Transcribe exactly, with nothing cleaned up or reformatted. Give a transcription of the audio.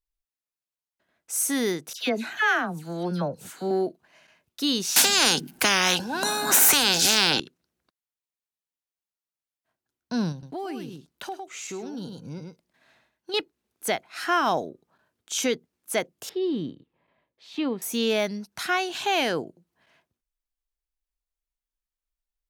是天下无农夫，既世界五世。五位讀書人，入則孝，出則悌，首先太后。